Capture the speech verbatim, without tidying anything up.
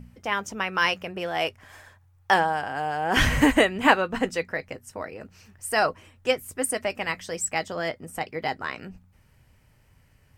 down to my mic and be like, uh, and have a bunch of crickets for you. So get specific and actually schedule it and set your deadline.